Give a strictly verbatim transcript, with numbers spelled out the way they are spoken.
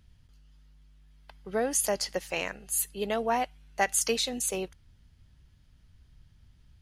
Rose said to the fans, You know what, that station saved